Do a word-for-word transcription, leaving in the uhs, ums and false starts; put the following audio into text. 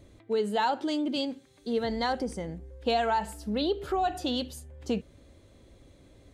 without LinkedIn even noticing. Here are three pro tips to